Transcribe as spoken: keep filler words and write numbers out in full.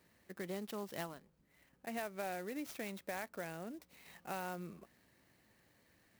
Your credentials, Ellen. I have a really strange background. Um,